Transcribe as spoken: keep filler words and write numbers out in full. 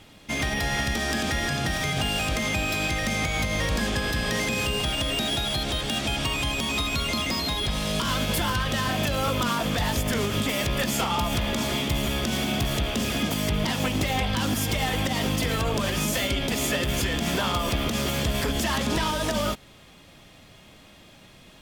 Cause I know